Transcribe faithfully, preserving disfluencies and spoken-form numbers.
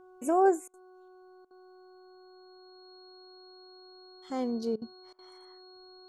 Bezos. हाँ जी।